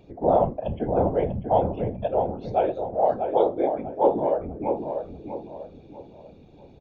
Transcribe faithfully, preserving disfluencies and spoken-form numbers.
Clown and delivering honking and oversized horn, while leaping forward.